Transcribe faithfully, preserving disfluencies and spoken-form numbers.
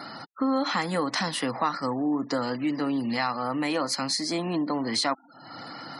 喝含有碳水化合物的运动饮料而没有长时间运动的效果。